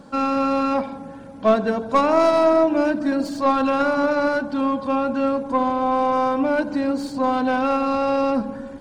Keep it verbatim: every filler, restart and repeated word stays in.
قد قامت الصلاة قد قامت الصلاة